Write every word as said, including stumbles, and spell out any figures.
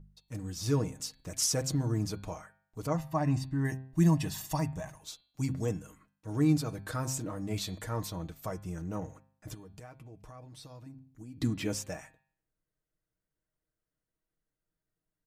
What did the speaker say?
and resilience that sets Marines apart. With our fighting spirit, we don't just fight battles, we win them. Marines are the constant our nation counts on to fight the unknown, and through adaptable problem solving, we do just that.